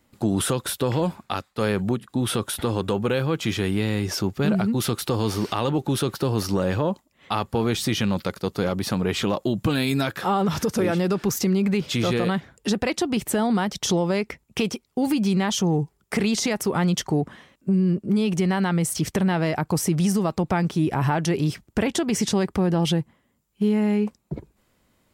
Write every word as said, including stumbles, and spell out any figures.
kúsok z toho a to je buď kúsok z toho dobrého, čiže jej super, mm-hmm. a kúsok z toho zl- alebo kúsok z toho zlého a povieš si, že no tak toto ja by som riešila úplne inak. Áno, toto Víš? ja nedopustím nikdy. Čiže... Toto ne. Že prečo by chcel mať človek, keď uvidí našu kríčiacu Aničku niekde na námestí v Trnave, ako si vyzúva topánky a hádže ich, prečo by si človek povedal, že jej...